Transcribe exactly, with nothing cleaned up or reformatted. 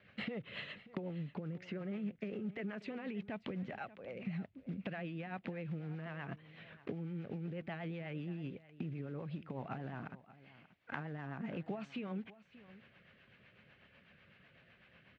con conexiones internacionalistas, pues ya pues traía pues una un, un detalle ahí ideológico a la a la ecuación.